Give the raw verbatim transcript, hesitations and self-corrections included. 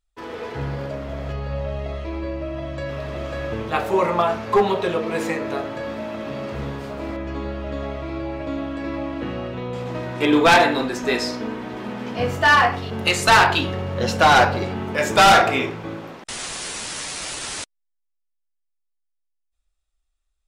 La forma, cómo te lo presentan. El lugar en donde estés. Está aquí. Está aquí. Está aquí. Está aquí.